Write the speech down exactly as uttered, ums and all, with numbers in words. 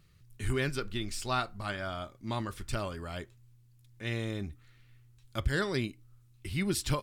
who ends up getting slapped by uh, Mama Fratelli, right? And apparently he was told,